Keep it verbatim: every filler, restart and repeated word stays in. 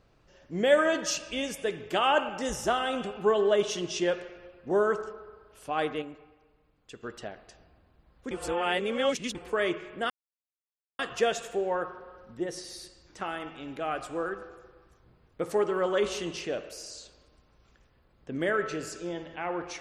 Marriage is the God-designed relationship worth fighting to protect. So I pray not, not just for this time in God's Word, but for the relationships, the marriages in our church.